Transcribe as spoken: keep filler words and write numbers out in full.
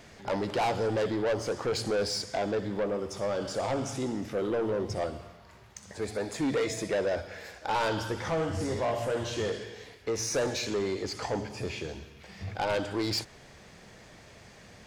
And we gather maybe once at Christmas, and maybe one other time. So I haven't seen them for a long, long time. So we spend two days together, and the currency of our friendship essentially is competition. And we